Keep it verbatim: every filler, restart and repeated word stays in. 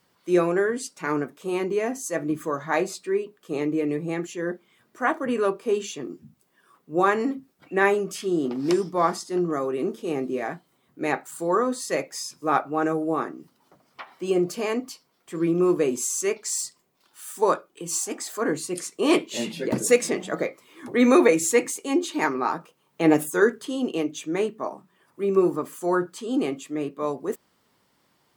The owners, Town of Candia, seventy-four High Street, Candia, New Hampshire. Property location, one nineteen New Boston Road in Candia, map four oh six, lot one oh one. The intent to remove a six foot, is six foot or six inch? inch yeah, six inch, okay. Remove a six inch hemlock and a thirteen inch maple. Remove a fourteen inch maple with